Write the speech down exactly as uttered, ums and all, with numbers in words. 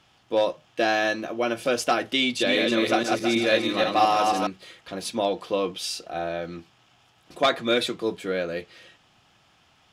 But then when I first started DJing, yeah, I was actually DJing in like bars and kind of small clubs, um, quite commercial clubs really.